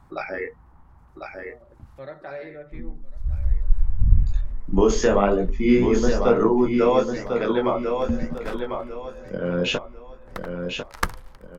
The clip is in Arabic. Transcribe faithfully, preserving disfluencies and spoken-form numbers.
ولا حاجة ولا حاجة. اتفرجت على ايه بقى فيهم؟ بص يا معلم، في مستر رود دوت بيتكلم عن دوت بيتكلم عن دوت